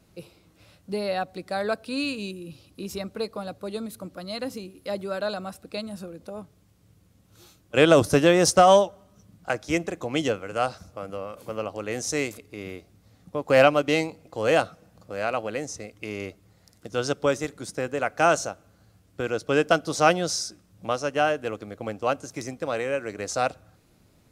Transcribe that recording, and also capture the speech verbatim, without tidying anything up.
de aplicarlo aquí y, y siempre con el apoyo de mis compañeras y ayudar a la más pequeña sobre todo. Mariela, usted ya había estado aquí entre comillas, ¿verdad? Cuando, cuando la Alajuelense, eh, bueno, era más bien CODEA, CODEA Alajuelense, eh, entonces se puede decir que usted es de la casa, pero después de tantos años, más allá de lo que me comentó antes, ¿qué siente Mariela de regresar